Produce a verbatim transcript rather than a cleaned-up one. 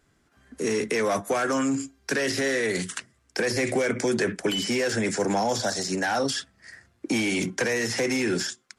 eh, evacuaron trece, trece cuerpos de policías uniformados asesinados y tres heridos.